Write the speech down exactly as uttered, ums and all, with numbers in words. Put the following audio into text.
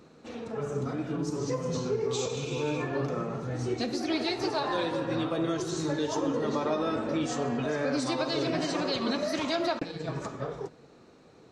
На физру идете завтра? Да, если ты не понимаешь, что для чего нужна борода, ты еще, бля... Подожди, подожди, подожди, подожди, мы на физру идем завтра?